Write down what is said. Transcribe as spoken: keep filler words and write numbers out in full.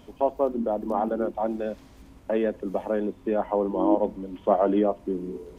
وخاصة بعد ما أعلنت عنه هيئة البحرين للسياحة والمعارض من فعاليات